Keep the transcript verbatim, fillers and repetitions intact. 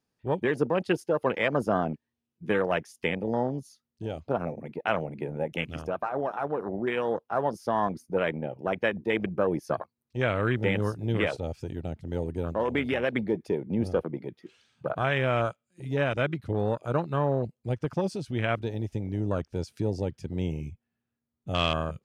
Well, there's a bunch of stuff on Amazon. They're like standalones. Yeah, but I don't want to get. I don't want to get into that ganky no. stuff. I want. I want real. I want songs that I know, like that David Bowie song. Yeah, or even Dance, newer, newer yeah. stuff that you're not going to be able to get on. Oh, be, yeah, that'd be good too. New yeah. stuff would be good too. But I, uh, yeah, that'd be cool. I don't know. Like the closest we have to anything new like this feels like to me, uh,